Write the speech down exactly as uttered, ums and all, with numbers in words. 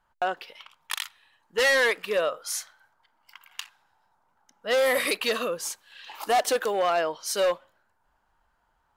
Okay. There it goes. There it goes. That took a while, so